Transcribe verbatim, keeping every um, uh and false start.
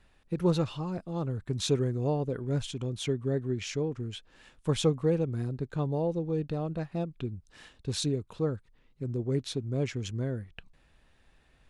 It was a high honour, considering all that rested on Sir Gregory's shoulders, for so great a man to come all the way down to Hampton to see a clerk in the Weights and Measures married.